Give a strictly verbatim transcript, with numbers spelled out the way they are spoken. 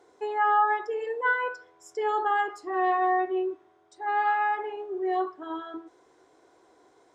our delight, still by turning, turning will come.